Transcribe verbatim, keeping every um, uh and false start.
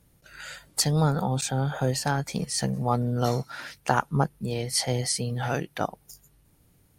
請問我想去沙田盛運路搭乜嘢車先去到